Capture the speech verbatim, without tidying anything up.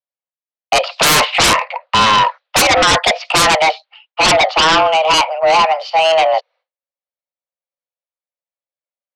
it's fast track. Uh, Intermarket's kind of just had its own. It hadn't, we haven't seen in the